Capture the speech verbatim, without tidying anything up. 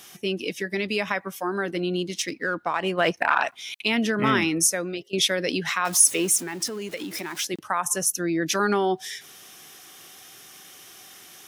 I think if you're going to be a high performer, then you need to treat your body like that and your mm. mind. So making sure that you have space mentally that you can actually process through your journal,